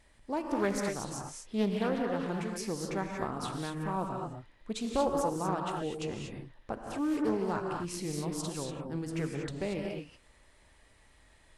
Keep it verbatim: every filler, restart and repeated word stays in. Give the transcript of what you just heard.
Like the rest of us, he inherited a hundred silver drachmas from our father, which he thought was a large fortune, but through ill luck he soon lost it all, and was driven to beg.